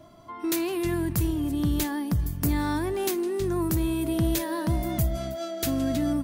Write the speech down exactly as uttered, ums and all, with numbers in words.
മെഴുതിരിയായി ഞാൻ എന്നു മേരിയാ ഒരു